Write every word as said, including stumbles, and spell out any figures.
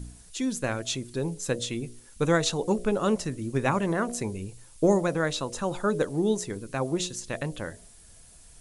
Choose thou, chieftain, said she, whether I shall open unto thee without announcing thee, or whether I shall tell her that rules here that thou wishest to enter.